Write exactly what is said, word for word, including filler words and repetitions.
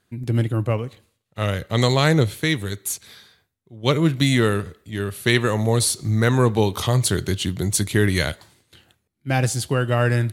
Dominican Republic. All right. On the line of favorites, what would be your your favorite or most memorable concert that you've been security at? Madison Square Garden.